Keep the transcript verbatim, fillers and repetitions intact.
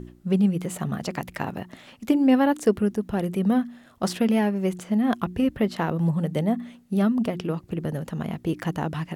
විනිවිද සමාජ කතිකාව. ඉතින් මෙවරත් සුපුරුදු පරිදිම ඔස්ට්‍රේලියාවේ වෙච්චන අපේ ප්‍රජාව මුහුණ දෙන යම් ගැටලුවක් පිළිබඳව තමයි අපි කතා බහ